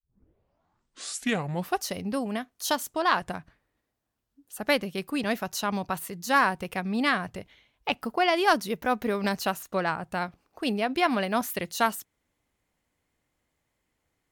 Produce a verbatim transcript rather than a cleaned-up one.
Stiamo facendo una ciaspolata. Sapete che qui noi facciamo passeggiate, camminate. Ecco, quella di oggi è proprio una ciaspolata. Quindi abbiamo le nostre ciaspolate.